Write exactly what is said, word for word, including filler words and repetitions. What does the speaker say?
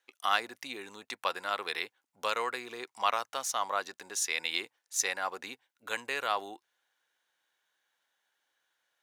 ആയിരത്തി എഴുന്നൂറ്റി പതിനാറ് വരെ ബറോഡയിലെ മറാത്ത സാമ്രാജ്യത്തിന്റെ സേനയെ സേനാപതി ഖണ്ഡേ റാവു